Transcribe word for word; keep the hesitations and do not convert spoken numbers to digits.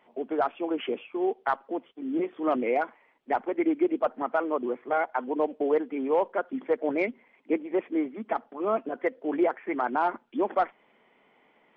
opération recherche a continué sous la mer. D'après délégué départemental Nord-Ouest là, agronome O L Théoc, qui fait qu'on est, il y a diverses lésions qui prennent la tête collée à Semana, ils ont